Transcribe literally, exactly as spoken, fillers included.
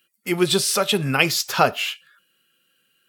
it was just such a nice touch